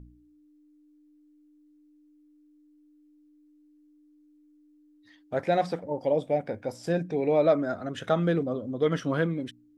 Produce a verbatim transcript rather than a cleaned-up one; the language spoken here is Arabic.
هتلاقي نفسك اه خلاص بقى ك- كسلت، واللي هو لا، ما- انا مش هكمل، والموضوع مش مهم، مش